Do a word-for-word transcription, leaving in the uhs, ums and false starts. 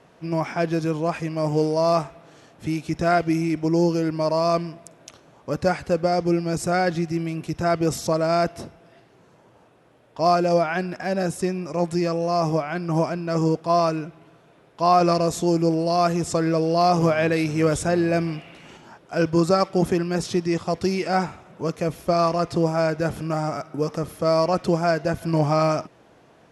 ابن حجر رحمه الله في كتابه بلوغ المرام وتحت باب المساجد من كتاب الصلاة قال: وعن أنس رضي الله عنه أنه قال: قال رسول الله صلى الله عليه وسلم: البزاق في المسجد خطيئة وكفارتها دفنها وكفارتها دفنها